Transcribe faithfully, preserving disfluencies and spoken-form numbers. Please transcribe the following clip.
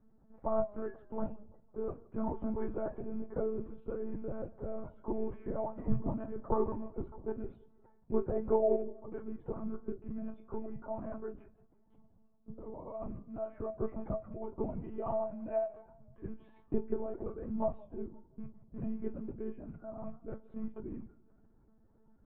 Foster explained that General Assembly has acted in the code to say that uh, schools shall implement a program of physical fitness with a goal of at least one hundred fifty minutes per week on average. So uh, I'm not sure I'm personally comfortable with going beyond that to stipulate what they must do in any given division. Uh, that seems to be